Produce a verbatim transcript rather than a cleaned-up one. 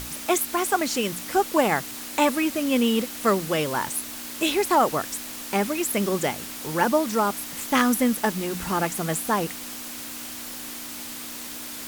espresso machines, cookware, everything you need for way less. Here's how it works. Every single day, Rebel drops thousands of new products on the site